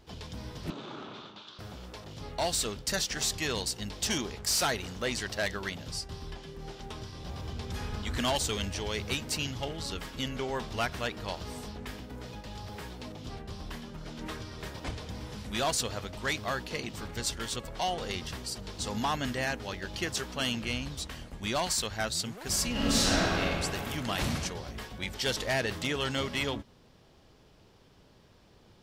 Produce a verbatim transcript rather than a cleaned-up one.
Also, test your skills in two exciting laser tag arenas. You can also enjoy eighteen holes of indoor blacklight golf. We also have a great arcade for visitors of all ages, so mom and dad, while your kids are playing games, we also have some casino-style games that you might enjoy. We've just added Deal or No Deal